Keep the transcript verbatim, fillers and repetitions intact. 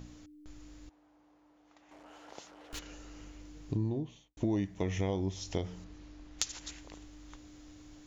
Ну, спой, пожалуйста.